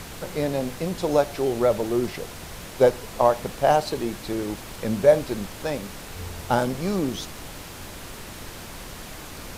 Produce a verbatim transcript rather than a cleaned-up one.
in an intellectual revolution, that our capacity to invent and think and use